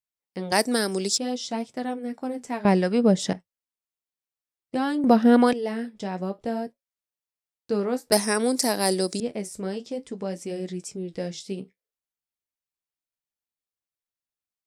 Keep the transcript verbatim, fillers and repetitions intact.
انقدر معمولی که شک دارم نکنه تقلبی باشه. یانگ با همان لحن جواب داد: درست به همون تقلبی اسمایی که تو بازی‌های ریتمیر داشتین.